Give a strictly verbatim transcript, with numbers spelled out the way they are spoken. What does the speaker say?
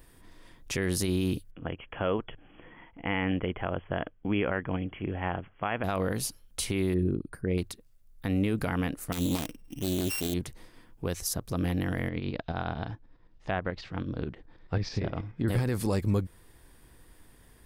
jersey like coat, and they tell us that we are going to have five hours to create a new garment from what we received with supplementary uh, fabrics from Mood. I see. So You're kind of like... Mag-